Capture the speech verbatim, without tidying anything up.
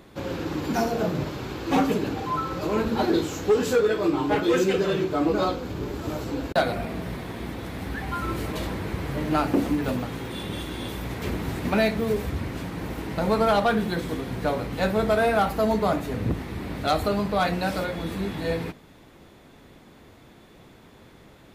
পরিষ্কার করে কোন নাম না দিতাম না মানে একটু তারপর তারা আবার রিকোয়েস্ট করলো যাও না এরপরে তারা রাস্তা মতো আনছি আমি রাস্তা মতো আইন না তারা বলছি যে